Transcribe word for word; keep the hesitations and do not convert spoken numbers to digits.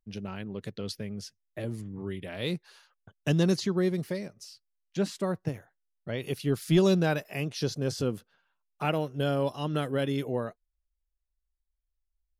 Janine look at those things every day. And then it's your raving fans. Just start there, right? If you're feeling that anxiousness of, I don't know, I'm not ready, or